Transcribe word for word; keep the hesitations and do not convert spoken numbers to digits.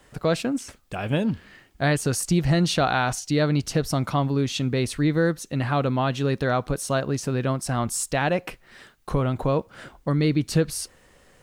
The questions? Dive in. All right, so Steve Henshaw asks, do you have any tips on convolution-based reverbs and how to modulate their output slightly so they don't sound static, quote unquote, or maybe tips